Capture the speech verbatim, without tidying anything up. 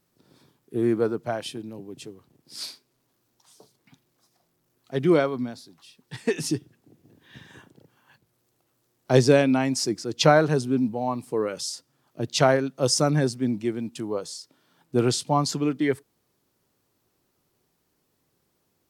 Whether passion or whichever. I do have a message. Isaiah nine six, a child has been born for us. A child, a son has been given to us. The responsibility of